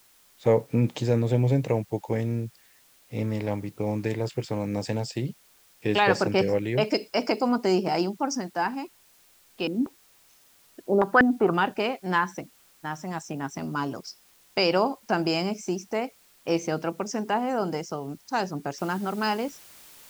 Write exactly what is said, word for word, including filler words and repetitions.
O sea, mm, quizás nos hemos centrado un poco en, en el ámbito donde las personas nacen así, que es Claro, porque bastante es, válido. es que, es que como te dije, hay un porcentaje que uno puede afirmar que nacen, nacen así, nacen malos, pero también existe ese otro porcentaje donde son, ¿sabes? Son personas normales